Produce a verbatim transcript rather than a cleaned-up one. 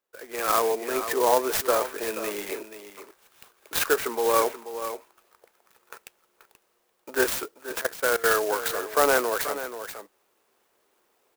Again, I will link to all this stuff in the description below. This, this text editor works on front end, works on